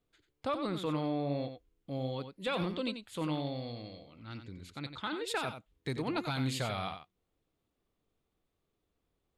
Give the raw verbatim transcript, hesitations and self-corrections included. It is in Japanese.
多分そのじゃあ本当にそのなんていうんですかね、管理者ってどんな管理者